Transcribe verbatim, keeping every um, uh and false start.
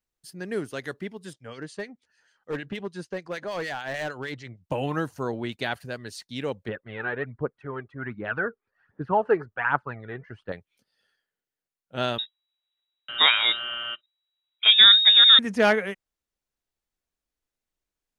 in the news? Like, are people just noticing? Or did people just think like, oh, yeah, I had a raging boner for a week after that mosquito bit me and I didn't put two and two together? This whole thing's baffling and interesting. Um, to talk,